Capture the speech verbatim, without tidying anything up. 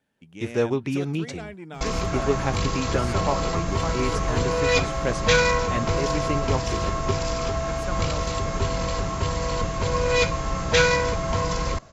If there will be a meeting, it will have to be done properly with aides and officials present, and everything documented.